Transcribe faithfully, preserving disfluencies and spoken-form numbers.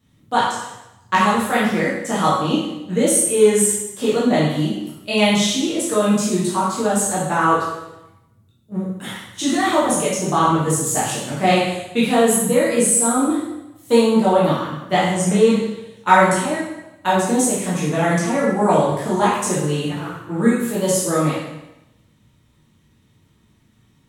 But I have a friend here to help me. This is Caitlin Benke, and she is going to talk to us about, she's going to help us get to the bottom of this obsession, okay? Because there is some thing going on that has made our entire, I was going to say country, but our entire world collectively root for this romance.